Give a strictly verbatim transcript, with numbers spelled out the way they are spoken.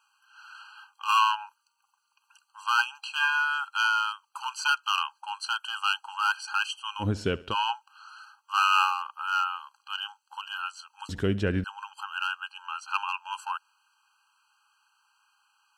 و اینکه کنسرت دارم، کنسرت توی ونکوور هشت و نه سپتامبر و داریم کلی از موزیکای جدیدمون رو می‌خوایم ارائه بدیم از هم البوم فارک